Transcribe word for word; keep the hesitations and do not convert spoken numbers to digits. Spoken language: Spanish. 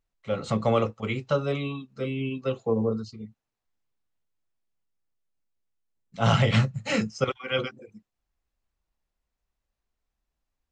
Claro, son como los puristas del, del, del juego, por decirlo. Ah, ya. Solo por algo.